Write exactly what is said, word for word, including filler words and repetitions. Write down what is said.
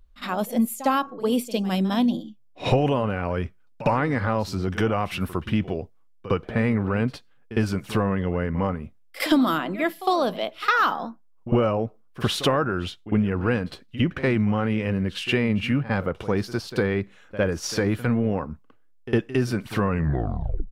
house and stop wasting my money. Hold on, Allie. Buying a house is a good option for people, but paying rent isn't throwing away money. Come on, you're full of it. How? Well, for starters, when you rent, you pay money and in exchange you have a place to stay that is safe and warm. It isn't throwing money.